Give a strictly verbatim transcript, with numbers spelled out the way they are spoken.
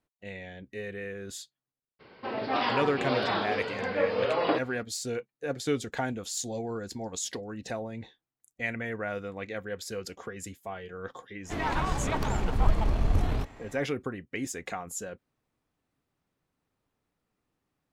and it is another kind of dramatic anime. Like every episode, episodes are kind of slower. It's more of a storytelling anime rather than like every episode's a crazy fight or a crazy concept. It's actually a pretty basic concept.